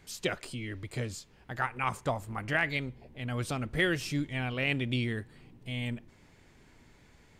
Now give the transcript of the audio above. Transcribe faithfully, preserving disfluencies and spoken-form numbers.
stuck here because I got knocked off my dragon and I was on a parachute and I landed here and